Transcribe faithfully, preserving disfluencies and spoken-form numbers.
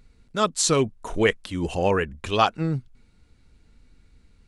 Not so quick, you horrid glutton!